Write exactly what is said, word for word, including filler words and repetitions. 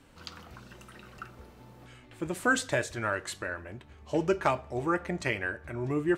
For the first test in our experiment, hold the cup over a container and remove your